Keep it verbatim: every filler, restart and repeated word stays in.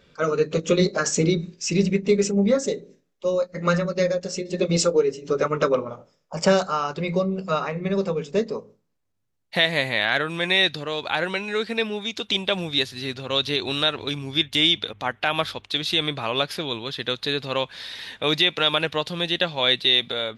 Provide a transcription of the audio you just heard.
কারণ ওদের তো অ্যাকচুয়ালি সিরিজ সিরিজ ভিত্তিক বেশি মুভি আছে। তো এক মাঝে মধ্যে এক একটা সিরিজ তো মিসও করেছি, তো তেমনটা বলবো না। আচ্ছা, আহ, তুমি কোন আয়রন ম্যানের কথা বলছো, তাই তো? হ্যাঁ হ্যাঁ হ্যাঁ, আয়রন ম্যানে ধরো, আয়রন ম্যানের ওইখানে মুভি তো তিনটা মুভি আছে, যে ধরো যে ওনার ওই মুভির যেই পার্টটা আমার সবচেয়ে বেশি আমি ভালো লাগছে বলবো, সেটা হচ্ছে যে ধরো ওই যে প্র- মানে প্রথমে যেটা হয় যে